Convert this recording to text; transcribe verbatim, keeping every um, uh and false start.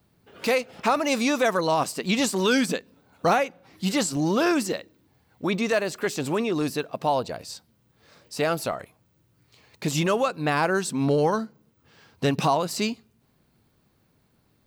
Okay? How many of you have ever lost it? You just lose it, right? You just lose it. We do that as Christians. When you lose it, apologize. Say, I'm sorry. Because you know what matters more than policy?